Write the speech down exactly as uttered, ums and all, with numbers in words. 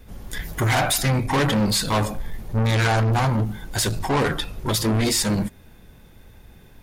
Perhaps the importance of Niranam as a port was the reason.